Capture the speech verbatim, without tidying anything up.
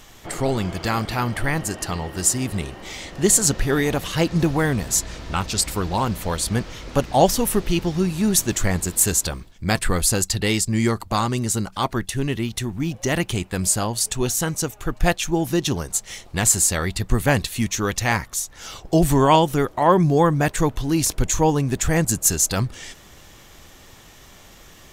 Trolling the downtown transit tunnel this evening. This is a period of heightened awareness, not just for law enforcement, but also for people who use the transit system. Metro says today's New York bombing is an opportunity to rededicate themselves to a sense of perpetual vigilance necessary to prevent future attacks. Overall, there are more Metro police patrolling the transit system.